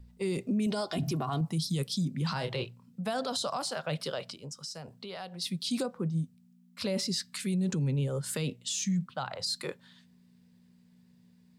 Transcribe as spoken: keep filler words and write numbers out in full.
øh, mindre rigtig meget om det hierarki, vi har i dag. Hvad der så også er rigtig, rigtig interessant, det er, at hvis vi kigger på de klassisk kvindedominerede fag, sygeplejerske,